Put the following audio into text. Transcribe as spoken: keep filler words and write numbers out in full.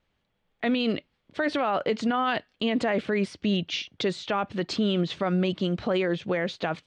I mean, first of all, it's not anti-free speech to stop the teams from making players wear stuff